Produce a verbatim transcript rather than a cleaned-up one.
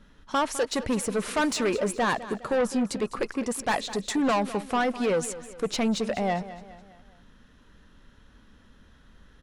Half such a piece of effrontery as that would cause you to be quickly dispatched to Toulon for five years for change of air.